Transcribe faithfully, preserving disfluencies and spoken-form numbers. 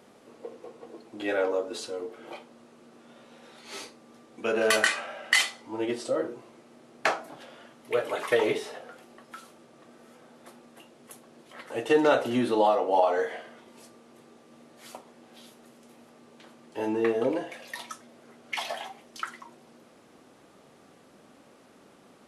Again, I love the soap. But uh, I'm gonna get started. Wet my face. I tend not to use a lot of water. And then